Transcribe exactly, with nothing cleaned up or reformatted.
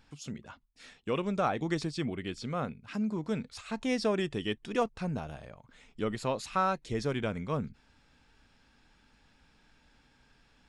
춥습니다. 여러분 다 알고 계실지 모르겠지만 한국은 사계절이 되게 뚜렷한 나라예요. 여기서 사계절이라는 건